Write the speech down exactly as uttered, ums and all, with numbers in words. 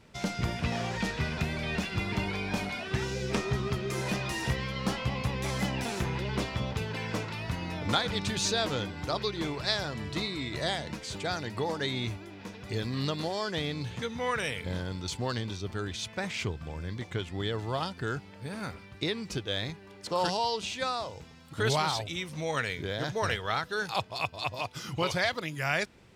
ninety-two point seven W M D X, John and Gordy in the morning. Good morning. And this morning is a very special morning because we have Rocker yeah. in today. It's the Chris- whole show. Christmas wow. Eve morning. Yeah. Good morning, Rocker. What's happening, guys?